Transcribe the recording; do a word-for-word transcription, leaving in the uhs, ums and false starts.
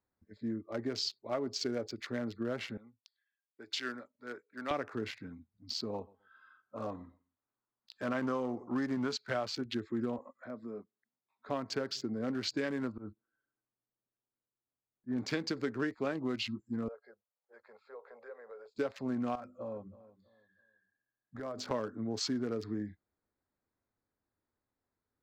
If you, I guess I would say that's a transgression, that you're not, that you're not a Christian. And so, um, and I know reading this passage, if we don't have the context and the understanding of the the intent of the Greek language, you know, that can that can feel condemning, but it's definitely not um, God's heart, and we'll see that as we